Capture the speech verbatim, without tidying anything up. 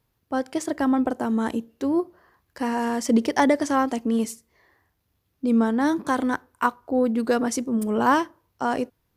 Podcast rekaman pertama itu ka- sedikit ada kesalahan teknis. Dimana karena aku juga masih pemula, uh, it-